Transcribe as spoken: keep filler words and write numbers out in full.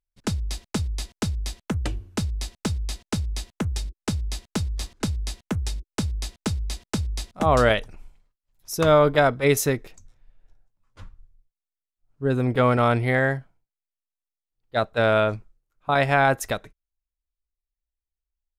All right, so got basic rhythm going on here. Got the hi-hats, got the